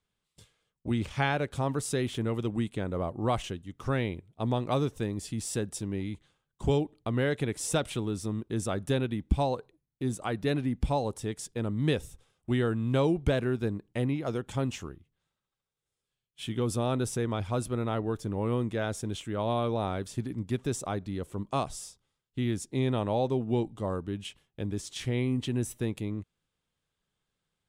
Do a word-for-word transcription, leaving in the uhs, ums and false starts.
We had a conversation over the weekend about Russia, Ukraine. Among other things, he said to me, quote, American exceptionalism is identity poli- is identity politics and a myth. We are no better than any other country. She goes on to say, my husband and I worked in oil and gas industry all our lives. He didn't get this idea from us. He is in on all the woke garbage and this change in his thinking.